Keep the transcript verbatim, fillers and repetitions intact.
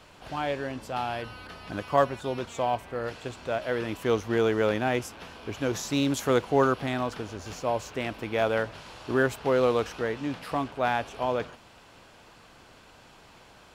quieter inside, and the carpet's a little bit softer. Just uh, everything feels really, really nice. There's no seams for the quarter panels because this is all stamped together. The rear spoiler looks great. New trunk latch, all the